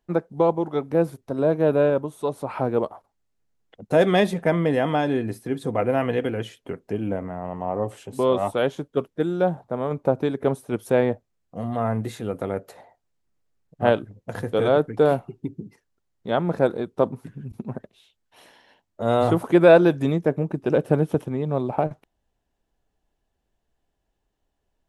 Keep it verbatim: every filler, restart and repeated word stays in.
عندك بقى برجر جاهز في التلاجة ده، بص أسرع حاجة بقى. طيب ماشي، كمل يا عم، اقلل الستريبس وبعدين اعمل ايه بالعيش التورتيلا؟ ما ما اعرفش بص الصراحه. عيش التورتيلا تمام، انت هتقلي كام ستريبساية؟ وما عنديش الا ثلاثه. حلو. اخر اخر ثلاثه تلاتة. فك. يا عم خل... طب ماشي. اه. شوف كده قلب دنيتك، ممكن تلاقي تلاتة تانيين ولا حاجة.